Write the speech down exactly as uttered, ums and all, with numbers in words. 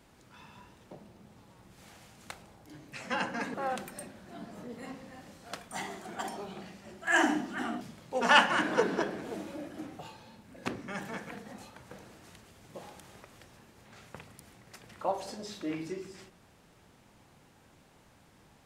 Coughs and sneezes.